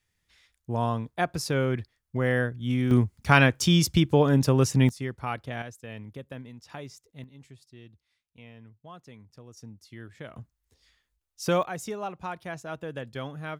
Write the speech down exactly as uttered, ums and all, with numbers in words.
long episode where you kind of tease people into listening to your podcast and get them enticed and interested and wanting to listen to your show. So I see a lot of podcasts out there that don't have